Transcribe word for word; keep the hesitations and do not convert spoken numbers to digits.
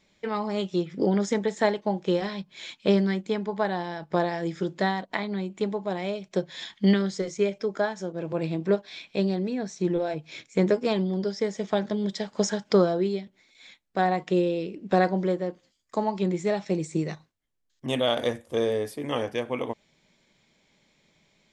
Tema X, uno siempre sale con que, ay, eh, no hay tiempo para, para disfrutar, ay, no hay tiempo para esto. No sé si es tu caso, pero por ejemplo, en el mío sí lo hay. Siento que en el mundo sí hace falta muchas cosas todavía para que, para completar, como quien dice, la felicidad. Mira, este, sí, no, yo estoy de acuerdo